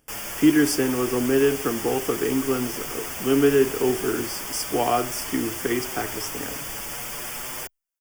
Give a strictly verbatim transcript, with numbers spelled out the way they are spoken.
Peterson was omitted from both of England's limited overs squads to face Pakistan.